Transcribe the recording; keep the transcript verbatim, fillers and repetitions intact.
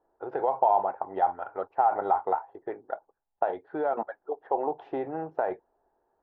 รู้สึกว่าพอเอามาทำยำอะรสชาติมันหลากหลายขึ้นแบบใส่เครื่องเป็นลูกชงลูกชิ้นใส่